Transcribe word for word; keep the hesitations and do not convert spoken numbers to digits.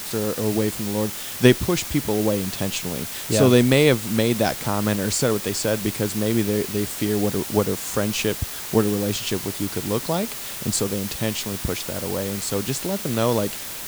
or, or away from the Lord, they push people away intentionally. Yeah. So they may have made that comment or said what they said because maybe they they fear what a, what a friendship, what a relationship with you could look like, and so they intentionally push that away. And so just let them know, like,